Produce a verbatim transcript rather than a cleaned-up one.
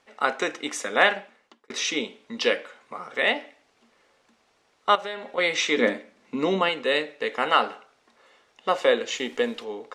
atât X L R cât și jack mare, avem o ieșire numai de pe canal. La fel și pentru